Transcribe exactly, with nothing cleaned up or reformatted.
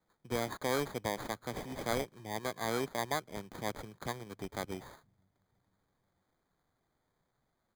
There are stories about Sarkasi Said, Muhammad Arif Ahmad, and Chua Chim Kang in the database.